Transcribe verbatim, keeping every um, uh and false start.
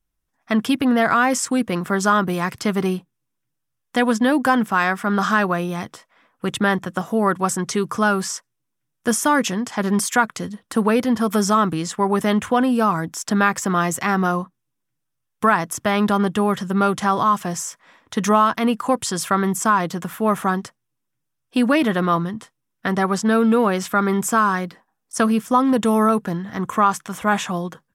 and keeping their eyes sweeping for zombie activity. There was no gunfire from the highway yet, which meant that the horde wasn't too close. The sergeant had instructed to wait until the zombies were within twenty yards to maximize ammo. Bretz banged on the door to the motel office to draw any corpses from inside to the forefront. He waited a moment, and there was no noise from inside, so he flung the door open and crossed the threshold,